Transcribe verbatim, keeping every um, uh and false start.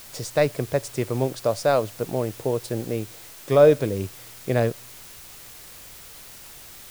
to stay competitive amongst ourselves, but more importantly, globally, you know,